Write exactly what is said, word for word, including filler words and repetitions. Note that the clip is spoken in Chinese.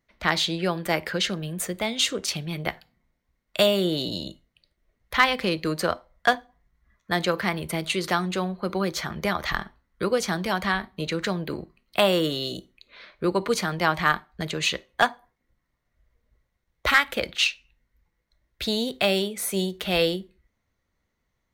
它是用在可数名词单数前面的 a， 它也可以读作 a， 那就看你在句子当中会不会强调它。如果强调它，你就重读 a， 如果不强调它，那就是 a。 package P A C K